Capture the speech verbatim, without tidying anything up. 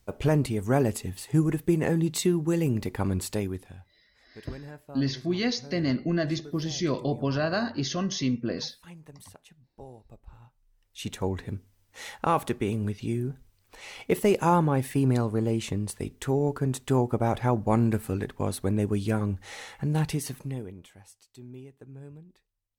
but plenty of relatives who would have been only too willing to come and stay with her. Les fulles tenen una disposició oposada i són simples. I find them such a bore, Papa, she told him. After being with you, if they are my female relations, they talk and talk about how wonderful it was when they were young, and that is of no interest to me at the moment.